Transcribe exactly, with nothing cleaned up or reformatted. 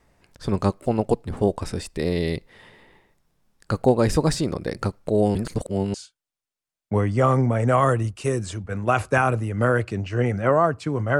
その学校のことにフォーカスして、学校が忙しいので、学校に We're young minority kids who've been left out of the American dream. There are two Americans.